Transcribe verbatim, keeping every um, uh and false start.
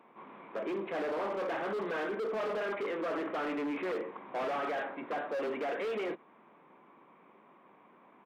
و این کلمات را به همون معنی به کار برم که امروز استفاده نمیشه. حالا اگر سیصد سال دیگر عین